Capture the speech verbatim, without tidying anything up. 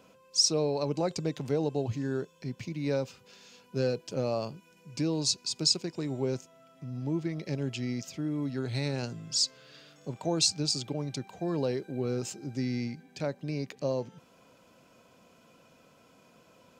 So I would like to make available here a P D F that uh, deals specifically with moving energy through your hands. Of course, this is going to correlate with the technique of